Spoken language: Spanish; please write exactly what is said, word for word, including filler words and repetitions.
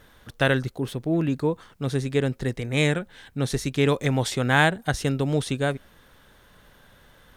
aportar al discurso público, no sé si quiero entretener, no sé si quiero emocionar haciendo música.